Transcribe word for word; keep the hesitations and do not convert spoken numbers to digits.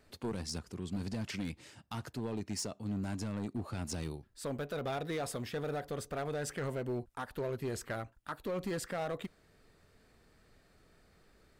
podpore, za ktorú sme vďační. Aktuality sa o ňu naďalej uchádzajú. Som Peter Bardy a som šéfredaktor spravodajského webu Aktuality bodka es ká. Aktuality bodka es ká roky